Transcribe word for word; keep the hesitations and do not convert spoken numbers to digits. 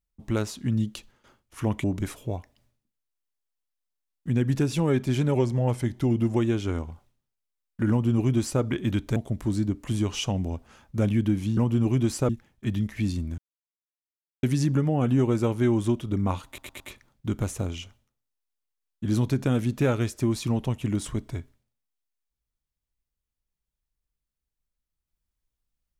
place unique, flanquée au beffroi. Une habitation a été généreusement affectée aux deux voyageurs. Le long d'une rue de sable et de terre composée de plusieurs chambres, d'un lieu de vie, le long d'une rue de sable et d'une cuisine. C'est visiblement un lieu réservé aux hôtes de marque, de passage. Ils ont été invités à rester aussi longtemps qu'ils le souhaitaient.